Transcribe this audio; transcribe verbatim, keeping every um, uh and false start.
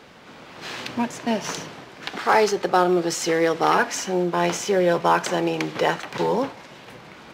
What's this? Prize at the bottom of a cereal box, and by cereal box I mean death pool.